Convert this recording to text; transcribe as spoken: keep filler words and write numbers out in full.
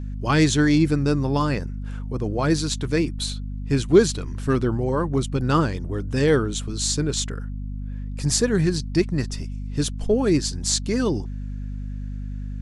wiser even than the lion, or the wisest of apes. His wisdom, furthermore, was benign where theirs was sinister. Consider his dignity, his poise and skill.